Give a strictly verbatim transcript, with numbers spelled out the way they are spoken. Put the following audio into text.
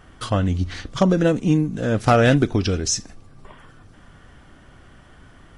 خانگی. میخوام ببینم این فرایند به کجا رسیده.